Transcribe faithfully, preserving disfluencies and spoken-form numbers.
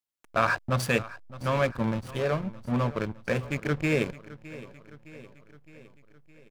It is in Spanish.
Ah, no sé, no me convencieron. Uno por el precio, creo que